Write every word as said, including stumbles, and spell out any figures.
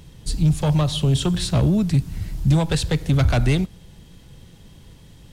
informações sobre saúde de uma perspectiva acadêmica.